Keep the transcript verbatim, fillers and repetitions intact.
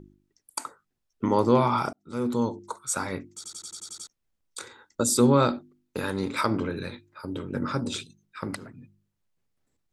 الموضوع لا يطاق ساعات، بس هو يعني الحمد لله الحمد لله محدش ليه الحمد لله.